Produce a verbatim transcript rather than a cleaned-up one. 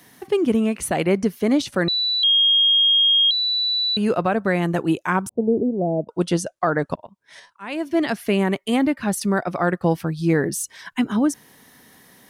I've been getting excited to finish for you about a brand that we absolutely love, which is Article. I have been a fan and a customer of Article for years. I'm always